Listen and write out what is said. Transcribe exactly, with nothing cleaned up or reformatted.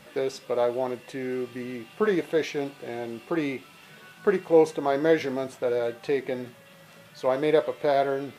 this, but I wanted to be pretty efficient and pretty pretty close to my measurements that I had taken. So I made up a pattern